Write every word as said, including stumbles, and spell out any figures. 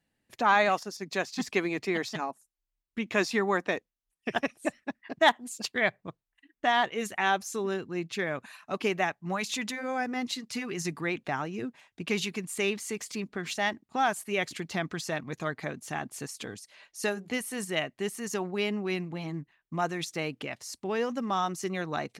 I also suggest just giving it to yourself because you're worth it. that's, that's true. That is absolutely true. Okay, that Moisture Duo I mentioned too is a great value because you can save sixteen percent plus the extra ten percent with our code Sad Sisters. So this is it. This is a win-win-win Mother's Day gift. Spoil the moms in your life